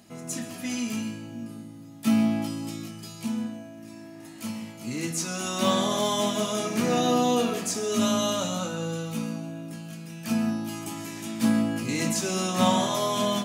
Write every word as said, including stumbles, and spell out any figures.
to feed. It's a long road to love. It's a long